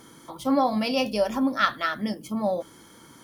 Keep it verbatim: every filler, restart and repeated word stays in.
สองชั่วโมงไม่เรียกเยอะถ้ามึงอาบน้ำหนึ่งชั่วโมง